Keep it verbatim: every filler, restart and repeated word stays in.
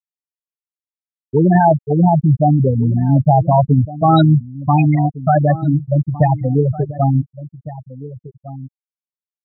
We're gonna have we're gonna have some fun today. We're gonna talk all things fun, finance, private equity, venture capital, real estate funds, venture capital, real estate funds.